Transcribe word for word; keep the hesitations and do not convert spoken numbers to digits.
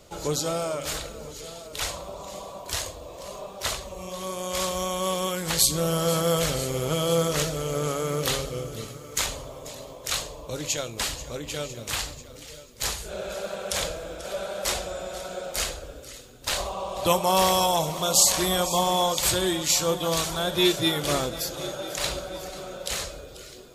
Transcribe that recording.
Cosa Barikallah, barikallah. دو ماه مستی ما طی شد و ندیدیمت،